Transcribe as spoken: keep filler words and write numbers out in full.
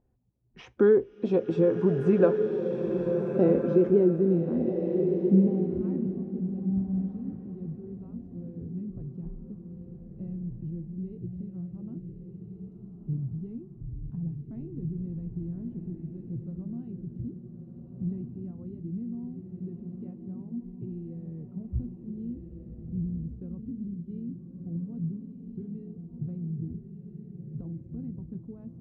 Je peux, je, je vous le dis, là, euh, j'ai réalisé mes rêves. Mon rêve, je pense que vous l'avez entendu il y a deux ans sur le même podcast. Euh, je voulais écrire un roman. Eh bien, à la fin de deux mille vingt et un, je peux vous dire que ce roman est écrit. Il a été envoyé à des maisons de publication et euh, contresigné. Il sera publié au mois d'août deux mille vingt-deux. Donc, pas n'importe quoi.